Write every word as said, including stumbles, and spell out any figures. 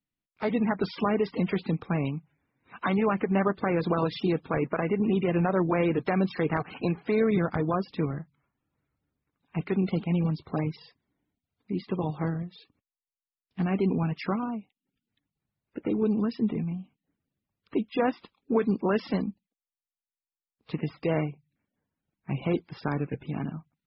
I didn't have the slightest interest in playing. I knew I could never play as well as she had played, but I didn't need yet another way to demonstrate how inferior I was to her. I couldn't take anyone's place, least of all hers, and I didn't want to try. But they wouldn't listen to me. They just wouldn't listen. To this day, I hate the side of the piano.